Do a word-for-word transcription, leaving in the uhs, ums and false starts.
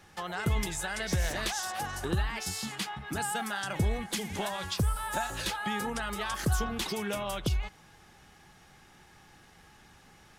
رو میزنه بهش لش مثل مرحوم تو پاک بیرونم یخ چون کولاک